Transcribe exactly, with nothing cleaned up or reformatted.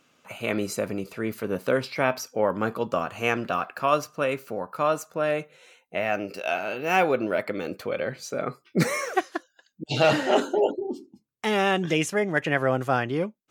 Hammy seventy-three for the thirst traps, or michael dot ham dot cosplay for cosplay. And uh, I wouldn't recommend Twitter, so. And Dayspring, where can everyone find you?